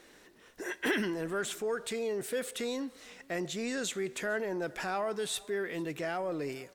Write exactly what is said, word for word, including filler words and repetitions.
In verse fourteen and fifteen, and Jesus returned in the power of the Spirit into Galilee,